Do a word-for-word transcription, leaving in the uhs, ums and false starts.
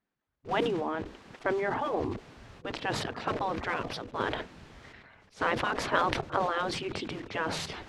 when you want, from your home, with just a couple of drops of blood. Cyphox Health allows you to do just